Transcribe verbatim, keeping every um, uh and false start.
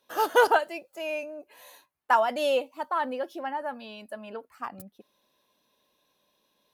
จริง ๆ แต่ว่าดี ถ้าตอนนี้ก็คิดว่าน่าจะมี จะมีลูกทัน คิด